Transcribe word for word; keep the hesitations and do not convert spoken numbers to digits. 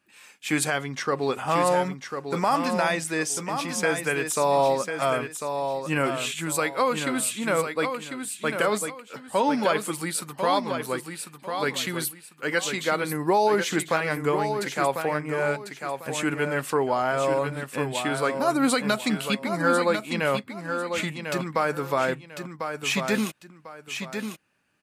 She was having trouble at home. She was having trouble the at mom home. denies this, the mom and she says that it's all, she says um, that it's all, you know, uh, she was like, oh, she was, you know, like, oh, she was, like, that was, like, home life was least of the problems. Like, like, she was, I guess she got a new role, or she was planning on going to California, and she would have been there for a while, and she was like, no, there was, like, nothing keeping her, like, you know, she didn't buy the vibe, didn't buy the vibe, she didn't, she didn't,